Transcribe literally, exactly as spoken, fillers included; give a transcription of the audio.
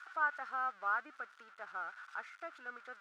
पातः वादिपट्टीतः अष्ट किलोमीटर्